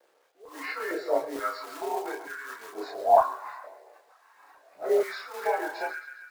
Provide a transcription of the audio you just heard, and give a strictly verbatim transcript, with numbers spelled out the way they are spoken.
Let me show you something that's a little bit different with this alarm. I mean, you still got your test.